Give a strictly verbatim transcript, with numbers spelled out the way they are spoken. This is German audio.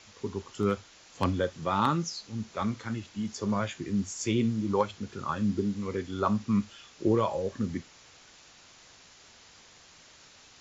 Produkte von LEDVANCE und dann kann ich die zum Beispiel in Szenen, die Leuchtmittel einbinden oder die Lampen oder auch eine